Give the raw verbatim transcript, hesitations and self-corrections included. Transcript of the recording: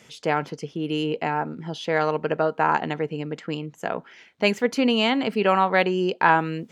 down to Tahiti. Um, he'll share a little bit about that and everything in between. So thanks for tuning in. If you don't already um,